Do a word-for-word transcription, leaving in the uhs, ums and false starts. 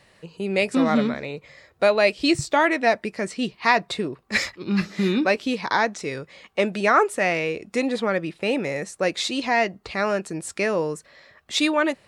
He makes a mm-hmm. lot of money. But, like, he started that because he had to. mm-hmm. Like, he had to. And Beyonce didn't just want to be famous. Like, she had talents and skills. She wanted